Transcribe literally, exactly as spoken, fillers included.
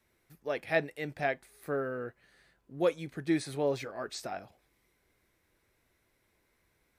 like had an impact for what you produce as well as your art style?